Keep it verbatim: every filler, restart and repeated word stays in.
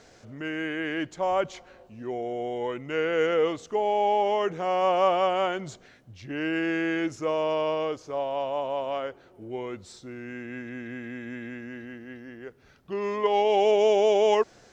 may touch your nail-scarred hands, Jesus, I would see. Glory.